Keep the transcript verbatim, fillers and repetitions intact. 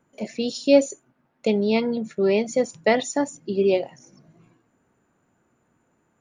efigies tenían influencias persas y griegas.